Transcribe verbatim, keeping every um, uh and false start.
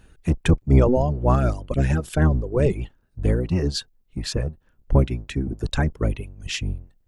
"It took me a long while, but I have found the way. There it is," he said, pointing to the typewriting machine.